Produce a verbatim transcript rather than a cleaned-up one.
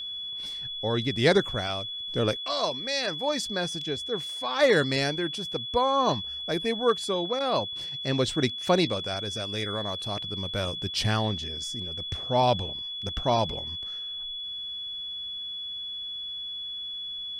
Or you get the other crowd. They're like, oh, man, voice messages, they're fire, man. They're just a bomb. Like, they work so well. And what's really funny about that is that later on I'll talk to them about the challenges, you know, the problem, the problem